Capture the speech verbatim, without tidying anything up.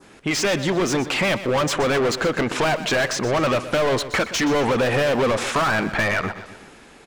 He said you was in camp once where they was cooking flapjacks and one of the fellows cut you over the head with a frying pan.